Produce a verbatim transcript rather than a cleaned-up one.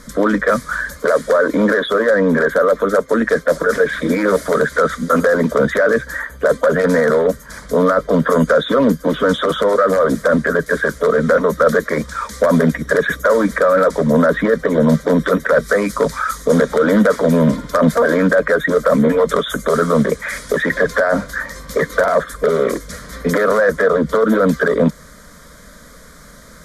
pública, la cual ingresó, y al ingresar la fuerza pública esta fue recibido por estas bandas delincuenciales, la cual generó una confrontación y puso en zozobra a los habitantes de este sector. Es de notar de que Juan veintitrés está ubicado en la comuna siete y en un punto estratégico donde colinda con Pampalinda, que ha sido también otros sectores donde existe esta, esta eh, guerra de territorio entre